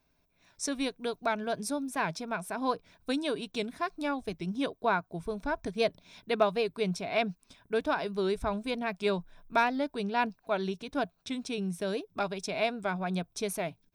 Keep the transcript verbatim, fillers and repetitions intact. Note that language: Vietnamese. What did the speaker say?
Sự việc được bàn luận rôm rả trên mạng xã hội với nhiều ý kiến khác nhau về tính hiệu quả của phương pháp thực hiện để bảo vệ quyền trẻ em. Đối thoại với phóng viên Hà Kiều, bà Lê Quỳnh Lan, quản lý kỹ thuật chương trình Giới, Bảo vệ trẻ em và Hòa nhập chia sẻ.